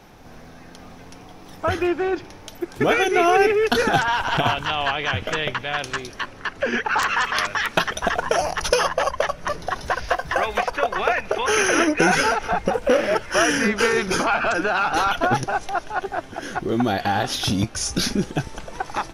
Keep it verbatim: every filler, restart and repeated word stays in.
Hi, David. Why not? Oh no, I got kicked badly. Bro, we still won. Bye, David. With my ass cheeks.